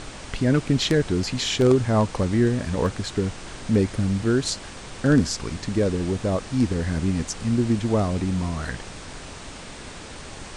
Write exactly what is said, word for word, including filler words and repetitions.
piano concertos, he showed how clavier and orchestra may converse earnestly together without either having its individuality marred.